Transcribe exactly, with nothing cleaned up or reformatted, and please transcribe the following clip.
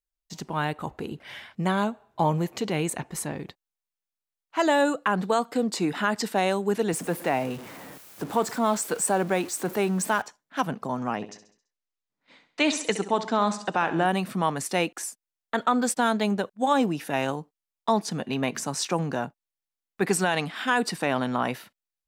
to buy a copy. Now, on with today's episode. Hello and welcome to How to Fail with Elizabeth Day, the podcast that celebrates the things that haven't gone right. This is a podcast about learning from our mistakes and understanding that why we fail ultimately makes us stronger. Because learning how to fail in life